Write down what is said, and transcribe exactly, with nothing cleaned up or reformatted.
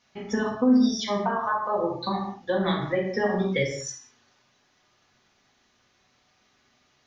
Le vecteur position par rapport au temps donne un vecteur vitesse.